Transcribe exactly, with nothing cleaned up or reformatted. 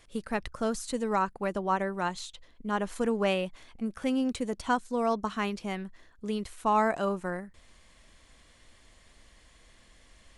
He crept close to the rock where the water rushed, not a foot away, and clinging to the tough laurel behind him, leaned far over.